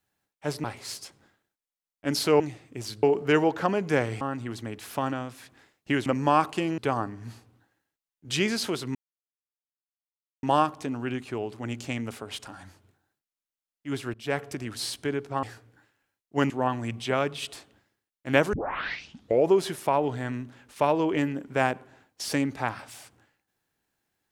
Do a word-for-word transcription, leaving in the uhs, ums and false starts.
has Christ. And so is, there will come a day when he was made fun of. He was mocking done. Jesus was mocked and ridiculed when he came the first time. He was rejected. He was spit upon. When wrongly judged. And every, all those who follow him follow in that same path.